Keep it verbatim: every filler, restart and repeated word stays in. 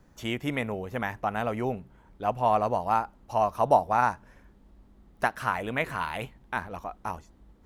ชี้ที่เมนูใช่ไหมตอนนั้นเรายุ่งแล้วพอเราบอกว่าพอเขาบอกว่าจะขายหรือไม่ขายอ่ะเราก็อ้าว